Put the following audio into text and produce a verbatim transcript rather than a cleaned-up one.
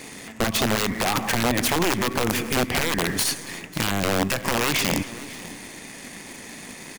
encapsulate doctrine. It's really a book of imperators and uh, declaration.